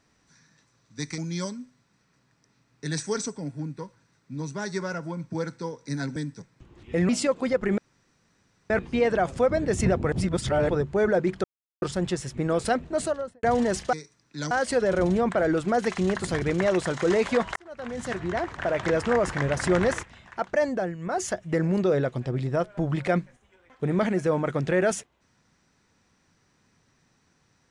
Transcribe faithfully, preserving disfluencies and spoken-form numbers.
de que la unión, el esfuerzo conjunto, nos va a llevar a buen puerto en algún momento. El novicio cuya primera piedra fue bendecida por el obispo de Puebla, Víctor Sánchez Espinosa, no solo será un espacio de reunión para los más de quinientos agremiados al colegio, sino también servirá para que las nuevas generaciones aprendan más del mundo de la contabilidad pública. Con imágenes de Omar Contreras,